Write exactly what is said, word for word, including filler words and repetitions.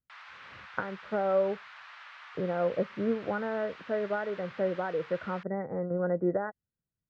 I'm pro, you know, if you wanna show your body, then show your body. If you're confident and you wanna do that